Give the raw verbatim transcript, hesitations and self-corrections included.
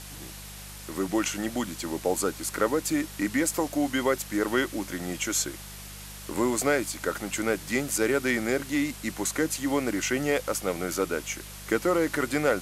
Вы больше не будете выползать из кровати и без толку убивать первые утренние часы. Вы узнаете, как начинать день с заряда энергии и пускать его на решение основной задачи, которая кардинально